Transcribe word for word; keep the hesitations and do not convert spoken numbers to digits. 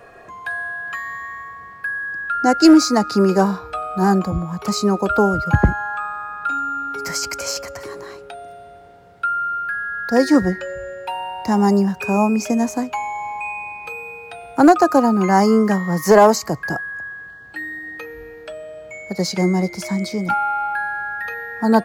泣き虫な君が何度も私のことを呼ぶ。愛しくて仕方がない。大丈夫？たまには顔を見せなさい。あなたからの ライン が煩わしかった。私が生まれてさんじゅうねん。あなた